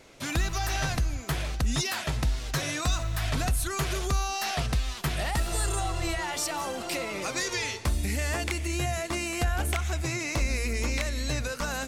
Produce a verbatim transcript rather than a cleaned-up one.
حبيبي هادي ديالي يا صاحبي يلي بغاه